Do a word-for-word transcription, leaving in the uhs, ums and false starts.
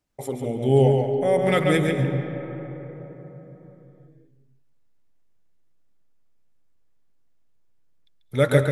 في الموضوع آه، ربنا كبير. لك